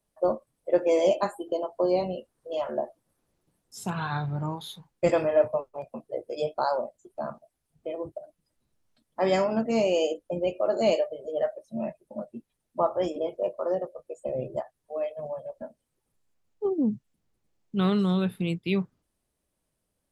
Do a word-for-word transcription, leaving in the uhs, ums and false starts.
pero quedé así que no podía ni, ni hablar. Sabroso. Pero me lo comí completo y es power, así que me gusta. Había uno que es de cordero, que dije la próxima vez que como aquí, voy a pedir este de cordero porque se veía bueno, bueno también. Mm. No, no, definitivo.